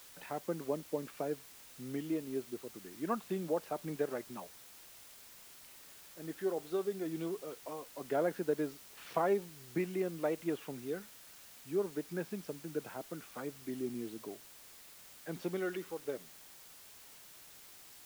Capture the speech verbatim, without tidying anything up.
happened one point five million years before today. You're not seeing what's happening there right now. And if you're observing a, you know, a, a galaxy that is five billion light years from here, you're witnessing something that happened five billion years ago. And similarly for them.